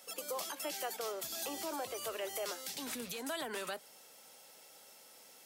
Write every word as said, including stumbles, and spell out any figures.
Afecta a todos. Infórmate sobre el tema, incluyendo la nueva